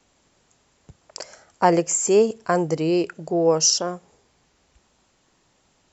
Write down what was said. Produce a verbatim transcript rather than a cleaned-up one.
алексей андрей гоша